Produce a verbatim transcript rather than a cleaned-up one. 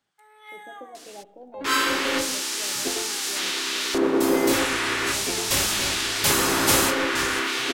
Esate baterako